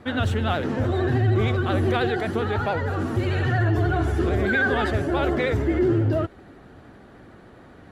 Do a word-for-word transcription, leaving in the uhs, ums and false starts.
Nacional y alcalde Cantón de Pauta. Dirigimos hacia el parque.